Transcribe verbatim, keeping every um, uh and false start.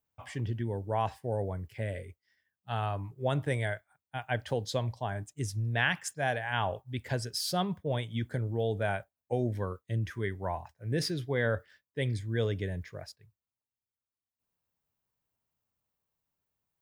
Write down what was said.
option to do a Roth four oh one k. Um, one thing I, I've told some clients is max that out, because at some point you can roll that over into a Roth. And this is where things really get interesting.